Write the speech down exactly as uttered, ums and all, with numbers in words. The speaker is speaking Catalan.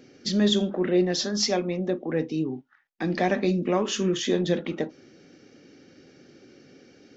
El modernisme és un corrent essencialment decoratiu, encara que inclou solucions arquitectòniques.